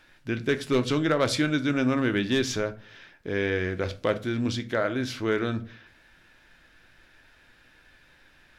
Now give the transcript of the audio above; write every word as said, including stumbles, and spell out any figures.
del texto. Son grabaciones de una enorme belleza. Eh, las partes musicales fueron